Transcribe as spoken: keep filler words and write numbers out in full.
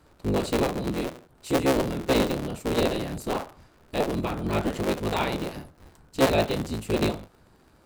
通过切割工具修修我们背景的树叶的颜色。哎，我们把容差值稍微扩大一点。接下来点击确定。